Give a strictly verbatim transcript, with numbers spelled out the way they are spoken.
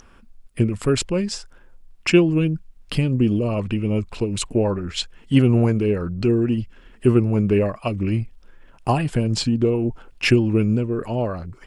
In the first place, children can be loved even at close quarters, even when they are dirty, even when they are ugly. I fancy, though, children never are ugly.